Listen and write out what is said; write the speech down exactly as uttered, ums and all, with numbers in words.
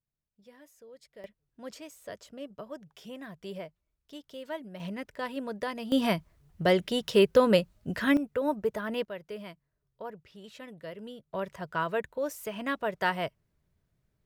यह सोचकर मुझे सच में बहुत घिन आती है कि केवल मेहनत का ही मुद्दा नहीं है, बल्कि खेतों में घंटों बिताने पड़ते हैं और भीषण गर्मी और थकावट को सहना पड़ता है।